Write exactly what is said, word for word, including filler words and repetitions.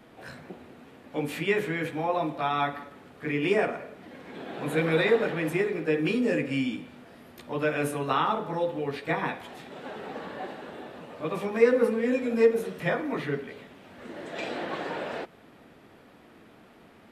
um vier, fünf Mal am Tag grillieren. Und sind wir ehrlich, wenn es irgendeine Minergie oder ein Solarbrotwurst gibt, oder von mir aus noch irgendetwas ein Thermoschüppli.